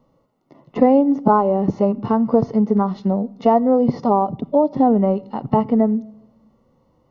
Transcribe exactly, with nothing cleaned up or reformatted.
Trains via Saint Pancras International generally start or terminate at Beckenham.